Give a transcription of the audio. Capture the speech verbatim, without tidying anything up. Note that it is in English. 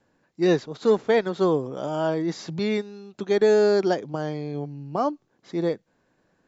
Yes, also friend also. Uh, it's been together like my mum say that